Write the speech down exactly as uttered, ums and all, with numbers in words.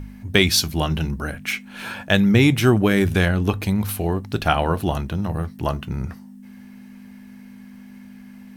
base of London Bridge, and made your way there looking for the Tower of London or London